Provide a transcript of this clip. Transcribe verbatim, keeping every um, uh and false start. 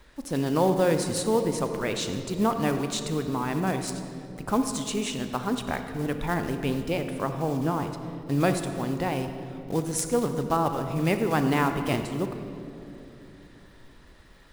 Hamilton and all those who saw this operation did not know which to admire most, the constitution of the hunchback who had apparently been dead for a whole night and most of one day, or the skill of the barber whom everyone now began to look